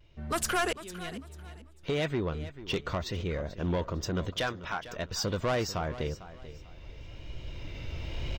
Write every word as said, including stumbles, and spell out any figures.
Let's credit Let's union. Credit. Hey everyone, Jake Carter here, and welcome to another jam-packed episode of Rise Higher Dale.